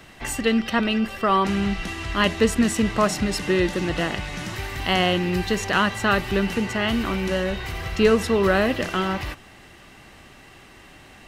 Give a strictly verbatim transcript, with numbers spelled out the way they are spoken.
Accident coming from, I had business in Postmasburg in the day, and just outside Bloemfontein on the Deelshall Road, I